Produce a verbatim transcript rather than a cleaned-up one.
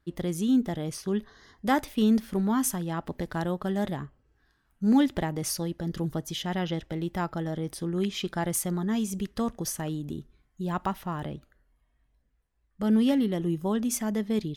îi trezi interesul, dat fiind frumoasa iapă pe care o călărea. Mult prea de soi pentru înfățișarea jerpelită a călărețului și care semăna izbitor cu Saidi, iapa farei. Bănuielile lui Voldi se adeveriră.